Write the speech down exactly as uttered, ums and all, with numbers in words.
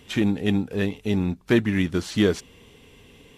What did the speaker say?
In, in, in February this year.